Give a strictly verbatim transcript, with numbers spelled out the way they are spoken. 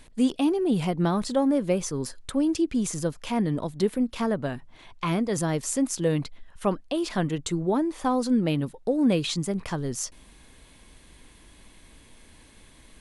The enemy had mounted on their vessels twenty pieces of cannon of different caliber, and, as I have since learned, from eight hundred to one thousand men of all nations and colours.